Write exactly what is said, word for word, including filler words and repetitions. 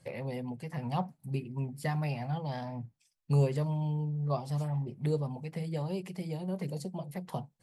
kể về một cái thằng nhóc bị cha mẹ nó là người trong, gọi sao ta, bị đưa vào một cái thế giới, cái thế giới đó thì có sức mạnh phép thuật.